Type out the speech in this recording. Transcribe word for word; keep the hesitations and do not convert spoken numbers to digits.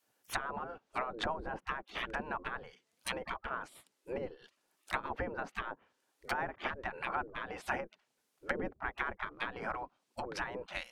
चामल र जौ जस्ता खाद्यान्न बाली अनि कपास, नील र अफिम जस्ता गैर खाद्य नगद बाली सहित विविध प्रकारका बालीहरू उब्जाइन्थे।